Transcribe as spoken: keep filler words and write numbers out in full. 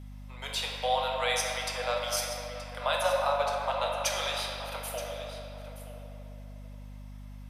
Ein München-born and raised Retailer wie Sie. Gemeinsam arbeitet man natürlich auf dem Fokus.